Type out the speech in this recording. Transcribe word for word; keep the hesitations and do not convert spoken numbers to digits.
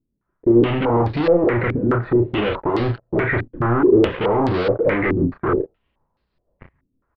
Die Implementierung unterscheidet sich je nachdem, welches Tool oder Framework eingesetzt wird.